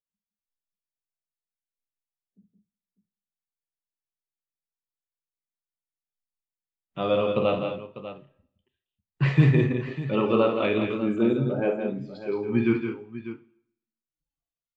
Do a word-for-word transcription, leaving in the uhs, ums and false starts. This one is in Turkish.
Ha, ben o kadar da o kadar ben o kadar ayrıntılı izlemedim de hayatım işte o müdür